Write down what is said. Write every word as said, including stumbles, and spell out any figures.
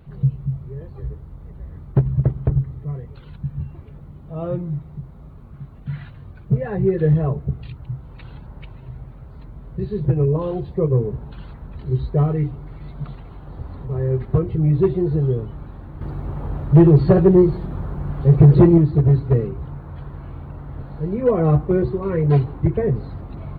Got it. Um, we are here to help. This has been a long struggle. We started by a bunch of musicians in the middle seventies and continues to this day. And you are our first line of defense.